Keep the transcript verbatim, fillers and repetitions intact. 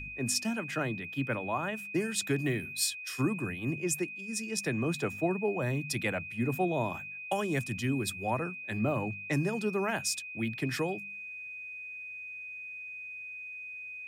Instead of trying to keep it alive, there's good news. TruGreen is the easiest and most affordable way to get a beautiful lawn. All you have to do is water and mow, and they'll do the rest. Weed control,